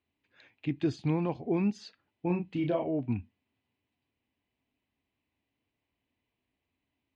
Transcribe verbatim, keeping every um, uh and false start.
Gibt es nur noch uns und die da oben.